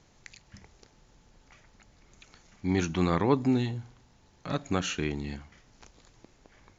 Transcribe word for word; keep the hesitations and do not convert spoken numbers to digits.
международные отношения